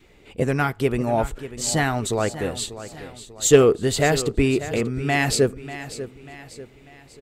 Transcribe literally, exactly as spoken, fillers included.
and they're not giving off sounds like this. So this has to be a massive,